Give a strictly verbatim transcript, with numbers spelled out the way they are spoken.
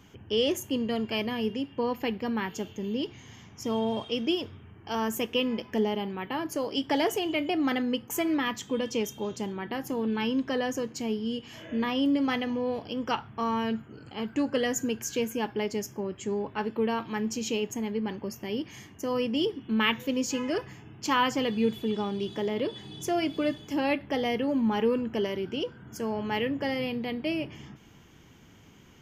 ఏ skin టోన్కైనా ఇది పర్ఫెక్ట్గా match అవుతుంది. సో ఇది సెకండ్ కలర్ అనమాట. సో ఈ కలర్స్ ఏంటంటే మనం మిక్స్ అండ్ మ్యాచ్ కూడా చేసుకోవచ్చు అనమాట. సో నైన్ కలర్స్ వచ్చాయి. నైన్ మనము ఇంకా టూ కలర్స్ మిక్స్ చేసి అప్లై చేసుకోవచ్చు. అవి కూడా మంచి షేడ్స్ అనేవి మనకు వస్తాయి. సో ఇది మ్యాట్ ఫినిషింగ్, చాలా చాలా బ్యూటిఫుల్గా ఉంది ఈ కలరు. సో ఇప్పుడు థర్డ్ కలరు మరూన్ కలర్ ఇది. సో మరూన్ కలర్ ఏంటంటే